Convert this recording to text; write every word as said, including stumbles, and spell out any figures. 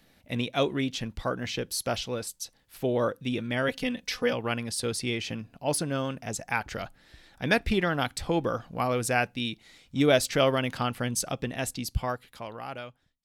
and the outreach and partnership specialists for the American Trail Running Association, also known as A T R A. I met Peter in October while I was at the U S Trail Running Conference up in Estes Park, Colorado.